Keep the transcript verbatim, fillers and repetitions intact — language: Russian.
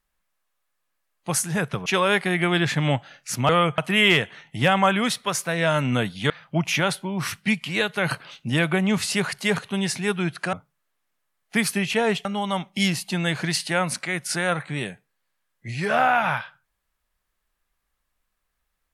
После этого человека и говоришь ему: смотри, я молюсь постоянно, я участвую в пикетах, я гоню всех тех, кто не следует канонам. Ты встречаешь каноном истинной христианской церкви. Я!